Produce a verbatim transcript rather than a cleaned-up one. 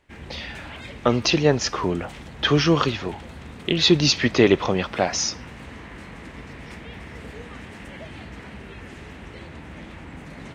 Antilian School, toujours rivaux, ils se disputaient les premières places.